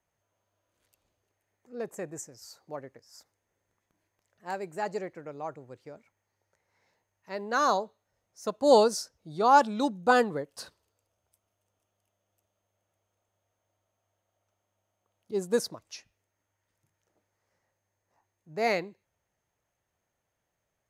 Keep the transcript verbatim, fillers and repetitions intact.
Let us say this is what it is. I have exaggerated a lot over here. And now, suppose your loop bandwidth is this much, then